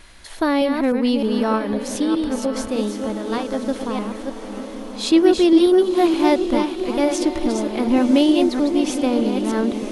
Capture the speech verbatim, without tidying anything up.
Find her weaving yarn of seas of stain by the light of the fire. She will be leaning her head back against the pillar, and her maidens will be standing around her.